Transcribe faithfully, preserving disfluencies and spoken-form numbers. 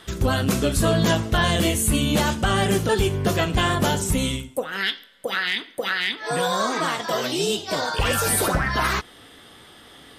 Cuando el sol aparecía, Bartolito cantaba así. Cuac, cuac, cuac. No, Bartolito, eso es un